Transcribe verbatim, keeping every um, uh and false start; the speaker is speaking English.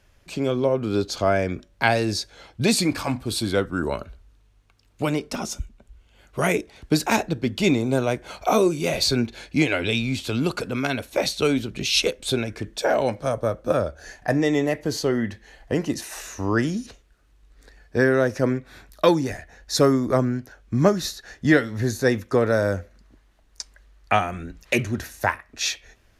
A lot of the time as this encompasses everyone, when it doesn't, right? Because at the beginning they're like, oh yes, and you know, they used to look at the manifestos of the ships and they could tell and blah blah blah. And then in episode, I think it's three, they're like, um, oh yeah, so um, most, you know, because they've got a um Edward Thatch